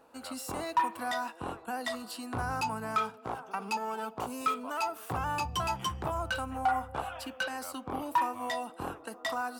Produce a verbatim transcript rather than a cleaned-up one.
A gente se encontrar, pra gente namorar. Amor é o que não falta, volta amor. Te peço por favor, declaro